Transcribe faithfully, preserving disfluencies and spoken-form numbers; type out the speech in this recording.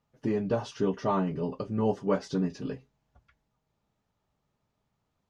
The industrial triangle of northwestern Italy.